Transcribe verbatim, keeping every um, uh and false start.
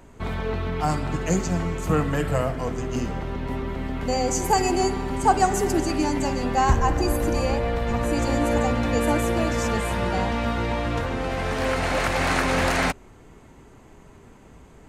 I'm the agent filmmaker of the year. 네, 시상에는 서병수 조직위원장님과 아티스트리의 박세준 사장님께서 수고해 주시겠습니다.